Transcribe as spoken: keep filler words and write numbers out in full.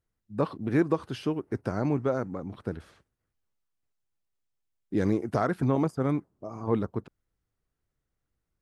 ضغط غير ضغط الشغل، التعامل بقى بقى مختلف. يعني انت عارف ان هو مثلا هقول لك، كنت